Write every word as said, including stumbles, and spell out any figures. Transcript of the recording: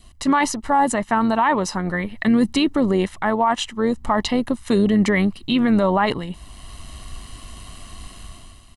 To my surprise, I found that I was hungry, and with deep relief, I watched Ruth partake of food and drink, even though lightly.